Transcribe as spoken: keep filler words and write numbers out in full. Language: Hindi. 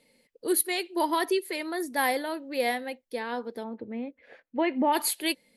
उसमें एक बहुत ही फेमस डायलॉग भी है, मैं क्या बताऊं तुम्हें। वो एक बहुत स्ट्रिक्ट